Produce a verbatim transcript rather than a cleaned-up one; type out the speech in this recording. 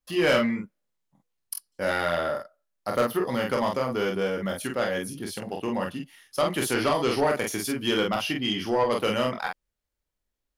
Puis, euh, euh, attends un peu, on a un commentaire de, de Mathieu Paradis, question pour toi, Marky. Il semble que ce genre de joueur est accessible via le marché des joueurs autonomes à